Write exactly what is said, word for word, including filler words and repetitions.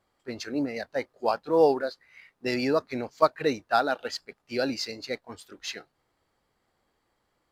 pensión inmediata de cuatro obras debido a que no fue acreditada la respectiva licencia de construcción.